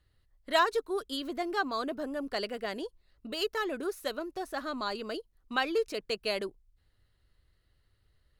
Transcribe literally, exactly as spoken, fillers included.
రాజుకు ఈ విధంగా మౌనభంగం కలగగానే బేతాళుడు శవంతో సహా మాయమై మళ్లీ చెట్టెక్కాడు.